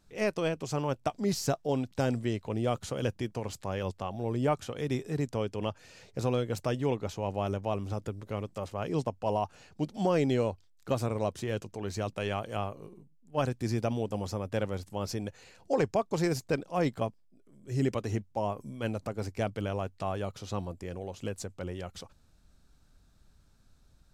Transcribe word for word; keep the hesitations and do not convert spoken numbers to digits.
Eeto Eeto sanoi, että missä on tämän viikon jakso. Elettiin torstai-iltaa. Mulla oli jakso edi- editoituna ja se oli oikeastaan julkaisua vaille valmis. Ajattelin, että me käydään taas vähän iltapalaa. Mutta mainio kasarilapsi Eeto tuli sieltä ja, ja vaihdettiin siitä muutama sana, terveiset vaan sinne. Oli pakko siitä sitten aika hilipati hippaa mennä takaisin kämpille ja laittaa jakso saman tien ulos, Led Zeppelin jakso.